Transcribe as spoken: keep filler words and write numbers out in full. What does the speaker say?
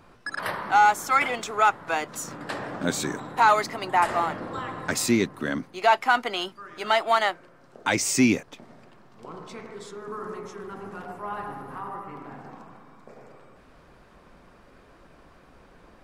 Uh, sorry to interrupt, but... I see it. Power's coming back on. I see it, Grim. You got company. You might want to... I see it. Want to check the server and make sure nothing got fried when the power came back on.